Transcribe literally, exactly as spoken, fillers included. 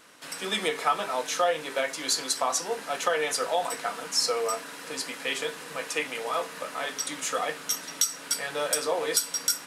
If you leave me a comment, I'll try and get back to you as soon as possible. I try and answer all my comments, so uh, please be patient. It might take me a while, but I do try. And uh, as always,